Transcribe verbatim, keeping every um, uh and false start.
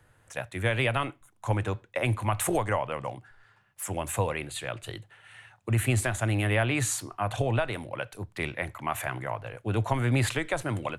trettio. Vi har redan kommit upp en komma två grader av dem från förindustriell tid. Och det finns nästan ingen realism att hålla det målet upp till en komma fem grader. Och då kommer vi misslyckas med målet.